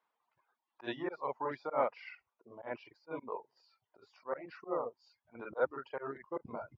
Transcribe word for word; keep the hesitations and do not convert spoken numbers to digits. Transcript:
The years of research, the magic symbols, the strange words and the laboratory equipment.